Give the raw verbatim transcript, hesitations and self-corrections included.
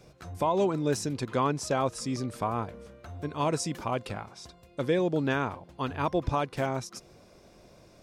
Follow and listen to Gone South Season five, an Odyssey podcast, available now on Apple Podcasts,